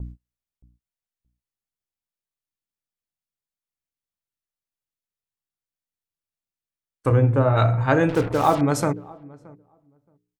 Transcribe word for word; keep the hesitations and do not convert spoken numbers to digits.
طب انت، هل انت بتلعب مثلا